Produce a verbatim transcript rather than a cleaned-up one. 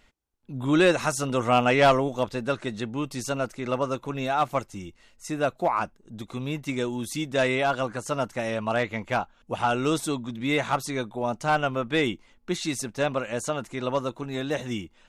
guuleed xasan durraan ayaa lagu qabtay dalka Jabuuti sanadkii labada kun iyo afartii sida ku cad dukumiintiga uu sii daayay aqalka sanadka ee Mareykanka. waxaa loo soo gudbiyay xabsiga Guantanamo Bay bishii September ee sanadkii labada kun iyo lixdii